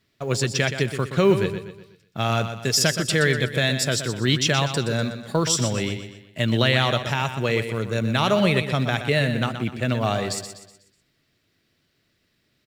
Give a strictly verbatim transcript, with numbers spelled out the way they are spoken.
was ejected for COVID. Uh, the Secretary of Defense has to reach out to them personally and lay out a pathway for them not only to come back in, but not be penalized